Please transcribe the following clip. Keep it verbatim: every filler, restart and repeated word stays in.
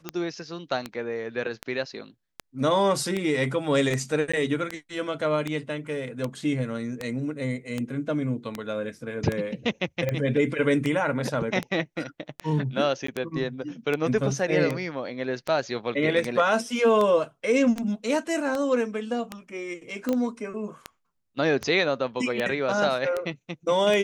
tú tuvieses un tanque de, de respiración. No, sí, es como el estrés. Yo creo que yo me acabaría el tanque de, de oxígeno en, en, un- en, en treinta minutos, en verdad, del estrés de, de, de hiperventilarme, ¿sabes? Como, No, sí te entiendo. Pero no te pasaría lo entonces, mismo en el espacio, en el porque en el... espacio es, es aterrador, en verdad, porque es como que, uff, No hay oxígeno tampoco sin allá arriba, ¿sabes? espacio, no hay,